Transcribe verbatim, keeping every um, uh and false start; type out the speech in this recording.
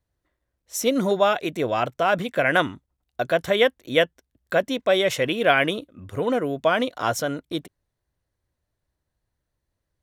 Xinhua इति वार्ताभिकरणम् अकथयत् यत् कतिपयशरीराणि भ्रूणरूपाणि आसन् इति।